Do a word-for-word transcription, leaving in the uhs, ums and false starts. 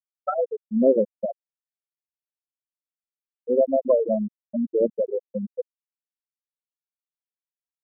never stop. We remember when I'm